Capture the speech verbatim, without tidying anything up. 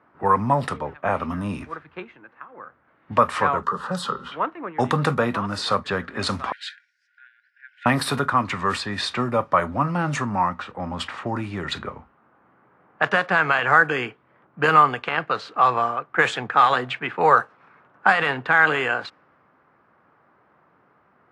or a multiple Adam and Eve. But for their professors, open debate on this subject is impossible, thanks to the controversy stirred up by one man's remarks almost forty years ago. At that time, I'd hardly been on the campus of a Christian college before. I had entirely uh,